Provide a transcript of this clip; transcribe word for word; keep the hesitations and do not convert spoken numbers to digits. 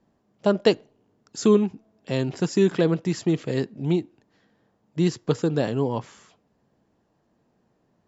Tan Teck Soon and Cecil Clementi Smith has meet this person that I know of